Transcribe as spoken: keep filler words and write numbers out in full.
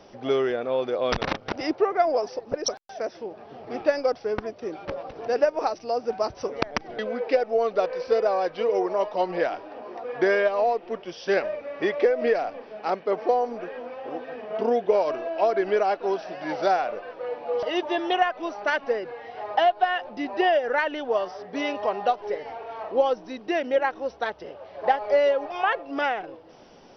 glory and all the honor. The program was very successful. We thank God for everything. The devil has lost the battle. The wicked ones that said our Jew will not come here, they are all put to shame. He came here and performed through God all the miracles he desired. If the miracle started, ever the day rally was being conducted, was the day miracle started. That a madman